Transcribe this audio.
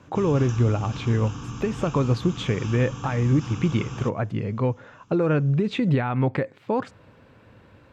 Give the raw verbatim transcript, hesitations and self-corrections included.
colore violaceo. Stessa cosa succede ai due tipi dietro a Diego. Allora decidiamo che forse